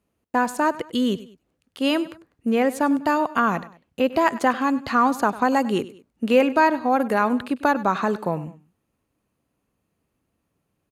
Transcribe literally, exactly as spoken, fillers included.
ᱛᱟᱥᱟᱫ ᱤᱨ, ᱠᱮᱢᱯ ᱧᱮᱞᱥᱟᱢᱴᱟᱣ ᱟᱨ ᱮᱴᱟᱜ ᱡᱟᱦᱟᱱ ᱴᱷᱟᱣ ᱥᱟᱯᱷᱟ ᱞᱟᱹᱜᱤᱫ ᱜᱮᱞᱵᱟᱨ ᱦᱚᱲ ᱜᱨᱟᱩᱱᱰᱠᱤᱯᱟᱨ ᱵᱟᱦᱟᱞ ᱠᱚᱢ ᱾